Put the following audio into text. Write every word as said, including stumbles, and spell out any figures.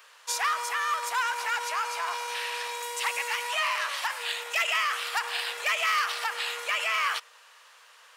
Chow, chow, chow, chow, chow, chow. Take it back, yeah, yeah, yeah, yeah, yeah, yeah, yeah.